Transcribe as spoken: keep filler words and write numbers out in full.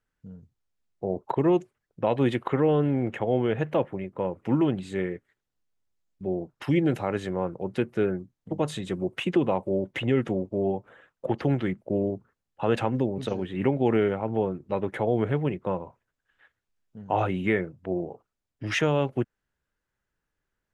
음. 어, 그렇, 나도 이제 그런 경험을 했다 보니까, 물론 이제 뭐 부위는 다르지만, 어쨌든 음. 똑같이 이제 뭐 피도 나고, 빈혈도 오고, 고통도 있고, 밤에 잠도 못 자고, 그지? 이제 이런 거를 한번 나도 경험을 해보니까, 음. 아, 이게 뭐, 무시하고